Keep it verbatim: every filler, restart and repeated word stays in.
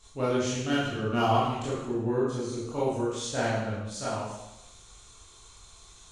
Whether she meant it or not, he took her words as a covert stab at himself.